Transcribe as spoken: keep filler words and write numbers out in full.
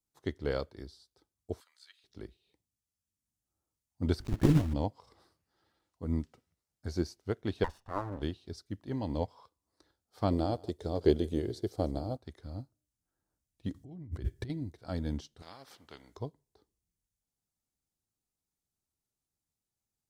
aufgeklärt ist, offensichtlich. Und es gibt immer noch, und es ist wirklich erstaunlich, es gibt immer noch Fanatiker, religiöse Fanatiker, die unbedingt einen strafenden Gott